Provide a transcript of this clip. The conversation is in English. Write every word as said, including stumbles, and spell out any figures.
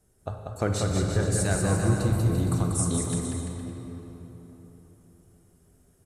contributed several beautifully conceived